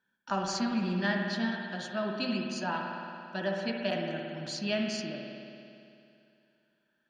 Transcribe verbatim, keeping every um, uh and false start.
El seu llinatge es va utilitzar per a fer prendre consciència.